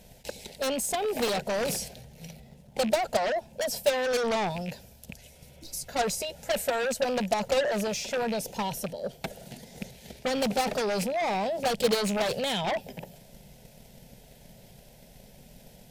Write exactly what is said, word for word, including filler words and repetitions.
In some vehicles, the buckle is fairly long. This car seat prefers when the buckle is as short as possible. When the buckle is long, like it is right now,